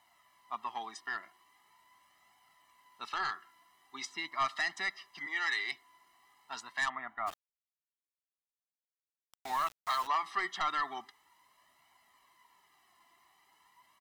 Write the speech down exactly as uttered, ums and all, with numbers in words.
of the Holy Spirit. The third, we seek authentic community as the family of God. Fourth, our love for each other will